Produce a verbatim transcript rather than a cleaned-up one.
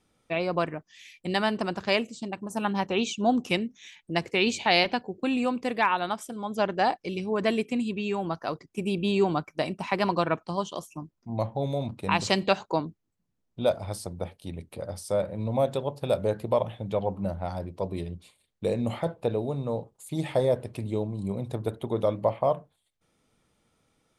بره. انما انت ما تخيلتش انك مثلا هتعيش، ممكن انك تعيش حياتك وكل يوم ترجع على نفس المنظر ده اللي هو ده اللي تنهي بيه يومك او تبتدي بيه يومك. ده انت حاجة ما جربتهاش اصلا ما هو ممكن بس. عشان تحكم. لا هسه بدي احكي لك هسه انه ما جربتها، لا باعتبار احنا جربناها عادي طبيعي. لانه حتى لو انه في حياتك اليومية وانت بدك تقعد على البحر،